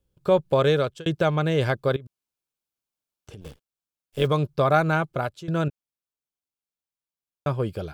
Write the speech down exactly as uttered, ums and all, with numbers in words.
କ ପରେ ରଚୟିତାମାନେ ଏହା କରି ଥିଲେ ଏବଂ ତରାନା ପ୍ରାଚୀନ ହୋଇଗଲା ।